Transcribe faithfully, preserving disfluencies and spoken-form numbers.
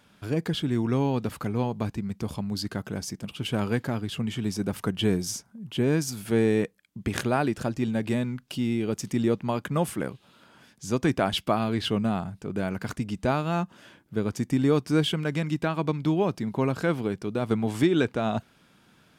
הרקע שלי הוא לא, דווקא לא באתי מתוך המוזיקה הקלאסית. אני חושב שהרקע הראשוני שלי זה דווקא ג'אז. ג'אז, ובכלל התחלתי לנגן כי רציתי להיות מרק נופלר. זאת הייתה ההשפעה הראשונה, אתה יודע, לקחתי גיטרה, ורציתי להיות זה שמנגן גיטרה במדורות עם כל החבר'ה, אתה יודע, ומוביל את ה...